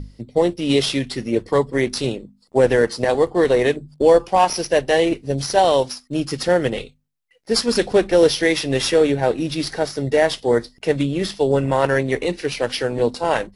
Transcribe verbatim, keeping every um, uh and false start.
and point the issue to the appropriate team, whether it's network related or a process that they themselves need to terminate. This was a quick illustration to show you how E G's custom dashboards can be useful when monitoring your infrastructure in real time,